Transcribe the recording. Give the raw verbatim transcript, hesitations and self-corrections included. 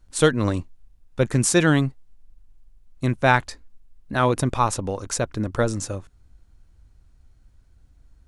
Certainly, but considering... In fact, now it's impossible except in the presence of...